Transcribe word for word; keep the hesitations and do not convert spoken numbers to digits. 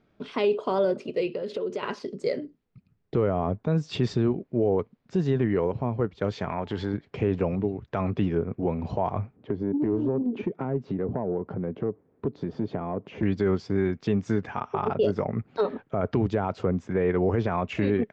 high quality 的一个休假时间。对啊，但是其实我自己旅游的话，会比较想要就是可以融入当地的文化，就是比如说去埃及的话，我可能就不只是想要去就是金字塔啊这种、嗯、呃度假村之类的，我会想要去